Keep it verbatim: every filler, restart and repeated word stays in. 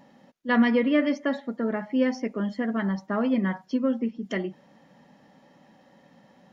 La mayoría de estas fotografías se conservan hasta hoy en archivos digitalizados.